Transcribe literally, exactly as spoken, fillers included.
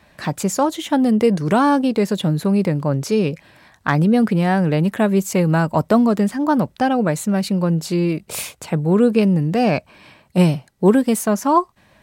같이 써주셨는데 누락이 돼서 전송이 된 건지 아니면 그냥 레니 크라비츠의 음악 어떤 거든 상관없다라고 말씀하신 건지 잘 모르겠는데 예, 모르겠어서